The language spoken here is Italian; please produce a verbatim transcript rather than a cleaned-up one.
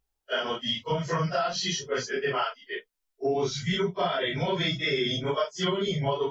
eh, di confrontarsi su queste tematiche o sviluppare nuove idee e innovazioni in modo